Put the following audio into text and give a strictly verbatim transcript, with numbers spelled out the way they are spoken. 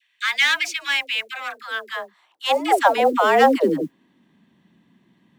അനാവശ്യമായ പേപ്പർ വർക്കുകൾക്ക് എന്റെ സമയം പാഴാക്കരുത്.